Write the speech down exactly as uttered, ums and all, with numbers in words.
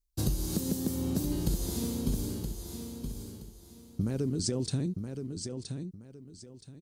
Mademoiselle Tang, Mademoiselle Tang, Mademoiselle Tang.